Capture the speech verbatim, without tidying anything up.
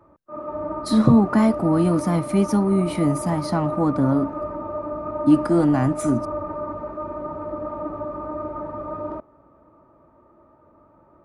之后该国又在非洲预选赛上获得一个男子